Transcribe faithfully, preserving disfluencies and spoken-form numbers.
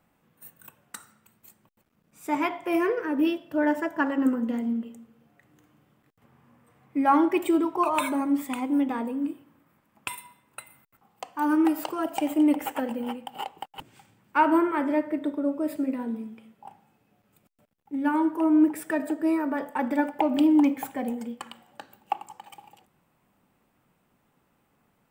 शहद पे हम अभी थोड़ा सा काला नमक डालेंगे। लौंग के चूरू को अब हम शहद में डालेंगे। अब हम इसको अच्छे से मिक्स कर देंगे। अब हम अदरक के टुकड़ों को इसमें डाल देंगे। लौंग को हम मिक्स कर चुके हैं, अब अदरक को भी मिक्स करेंगे।